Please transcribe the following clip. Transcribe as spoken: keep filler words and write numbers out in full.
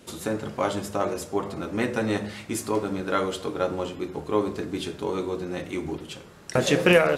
U centar pažnje stavlja sport i nadmetanje i stoga mi je drago što grad može biti pokrovitelj, bit će to ove godine i u budućem. Znači, prije